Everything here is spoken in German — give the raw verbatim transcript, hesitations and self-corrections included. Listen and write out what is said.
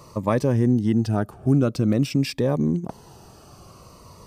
weiterhin jeden Tag hunderte Menschen sterben.